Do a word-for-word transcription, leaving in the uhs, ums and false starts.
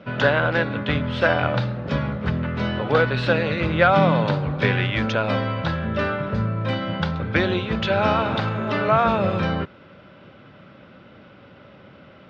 Down in the deep south, where they say, y'all, Billy, you talk, Billy, you talk, Lord.